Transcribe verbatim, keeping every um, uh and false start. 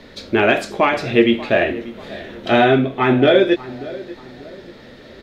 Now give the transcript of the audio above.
Now that's quite a heavy claim. Um, I know that